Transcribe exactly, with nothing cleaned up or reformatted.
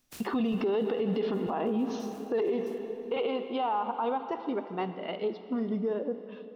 equally good, but in different ways. So it's, it, it, yeah, I definitely recommend it. It's really good.